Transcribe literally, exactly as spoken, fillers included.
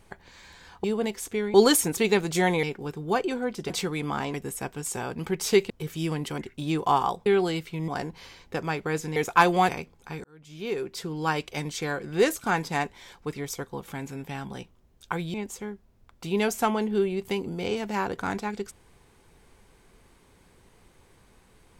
You an experience? Well, listen, speaking of the journey, with what you heard today, to remind me of this episode, in particular, if you enjoyed it, you all, clearly, if you know one that might resonate, I want, I urge you to like and share this content with your circle of friends and family. Are you an answer? Do you know someone who you think may have had a contact experience?